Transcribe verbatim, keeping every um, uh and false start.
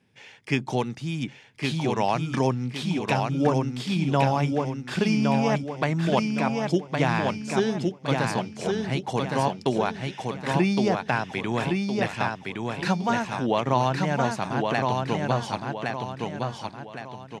คือคนที่ขี้ร้อนรนขี้กังวลขี้น้อยเครียดไปหมดกับทุกอย่างซึ่งก็จะส่งผลให้คนรอบตัวให้คนเครียดตามไปด้วยนะครับคำว่าหัวร้อนเนี่ยเราสามารถแปลตรงๆว่าฮอตแปลตรงๆว่าฮอต